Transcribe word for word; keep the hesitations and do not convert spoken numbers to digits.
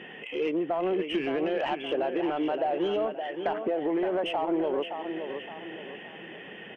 Nizamın üç üzvünü həbs elədi. Məmməd Əliyev, Bəxtiyar Quliyev və Şahin Novruz.